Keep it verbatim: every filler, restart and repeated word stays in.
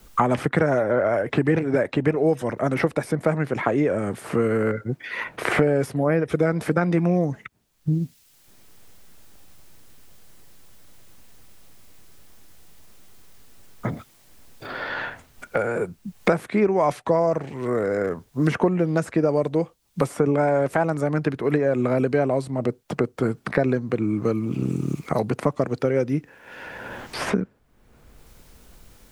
على فكرة آه، كبير، ده كبير اوفر. انا شفت حسين فهمي في الحقيقة في في اسمه ايه، في دان في داندي مول. آه، تفكير وافكار. آه، مش كل الناس كده برضه، بس الغ- فعلا زي ما انت بتقولي الغالبية العظمى بت بتتكلم بال... بال... او بتفكر بالطريقة دي. بس